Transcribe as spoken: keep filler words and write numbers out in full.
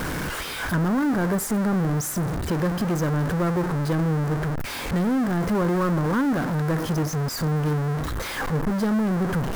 Amawanga agasinga mu nsi tegakkiriza abantu baago kuggyamu embuto, naye ng'ate waliwo amawanga agakkiriza ensonga eno. Okuggyamu embuto